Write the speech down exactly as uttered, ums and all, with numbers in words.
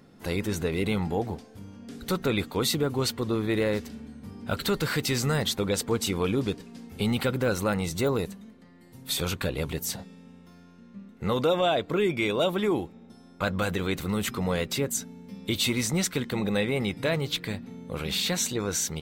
Таит и с доверием Богу. Кто-то легко себя Господу уверяет, а кто-то хоть и знает, что Господь его любит и никогда зла не сделает, все же колеблется. «Ну давай, прыгай, ловлю!» – подбадривает внучку мой отец, и через несколько мгновений Танечка уже счастливо смеется.